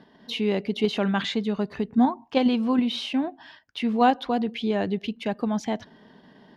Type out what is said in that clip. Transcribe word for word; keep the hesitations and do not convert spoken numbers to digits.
tu, que tu es sur le marché du recrutement. Quelle évolution tu vois, toi, depuis, euh, depuis que tu as commencé à travailler